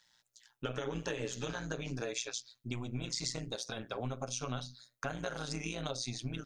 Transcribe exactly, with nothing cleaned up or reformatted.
La pregunta és d'on han de vindre eixes díhuit mil sis-centes trenta-una persones que han de residir en els sis mil